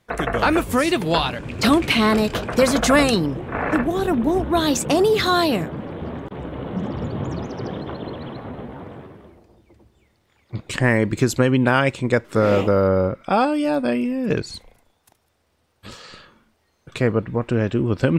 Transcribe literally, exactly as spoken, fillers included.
I'm afraid of water. Don't panic. There's a drain. The water won't rise any higher. Okay, because maybe now I can get the, the... Oh, yeah, there he is. Okay, but what do I do with him